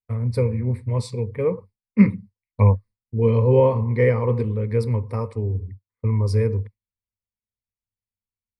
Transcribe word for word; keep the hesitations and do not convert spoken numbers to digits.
انت بيجيبوه في مصر وكده. اه. وهو قام جاي عارض الجزمة بتاعته في المزاد وكده.